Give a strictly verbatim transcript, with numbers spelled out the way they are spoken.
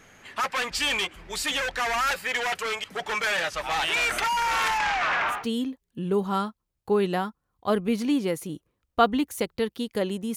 hapa nchini usije ukawaathiri watu wengine huko mbele ya safari. Steel, लोहा, कोयला और बिजली जैसी पब्लिक सेक्टर की कलीदी